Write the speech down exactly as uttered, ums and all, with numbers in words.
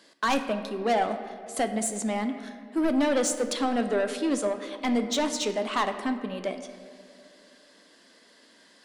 "I think you will," said Missus Mann, who had noticed the tone of the refusal and the gesture that had accompanied it.